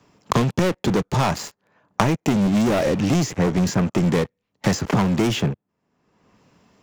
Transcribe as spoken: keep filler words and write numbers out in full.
Compared to the past, I think we are at least having something that has a foundation.